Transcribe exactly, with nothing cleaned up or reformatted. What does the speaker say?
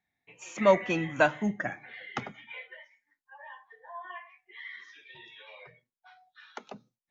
smoking the hookah.